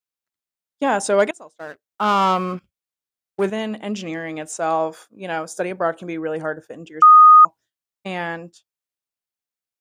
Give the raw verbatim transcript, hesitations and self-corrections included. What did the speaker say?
Yeah, so I guess I'll start. Um, within engineering itself, you know, study abroad can be really hard to fit into your and